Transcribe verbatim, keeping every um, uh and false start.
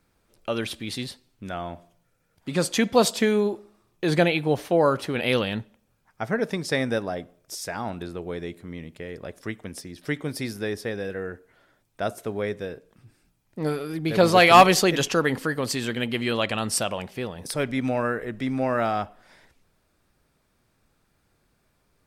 Other species? No. Because two plus two is going to equal four to an alien. I've heard of things saying that, like, sound is the way they communicate. Like, frequencies. Frequencies, they say that are... That's the way that... Because, that like, obviously it, disturbing frequencies are going to give you, like, an unsettling feeling. So it'd be more... It'd be more... Uh,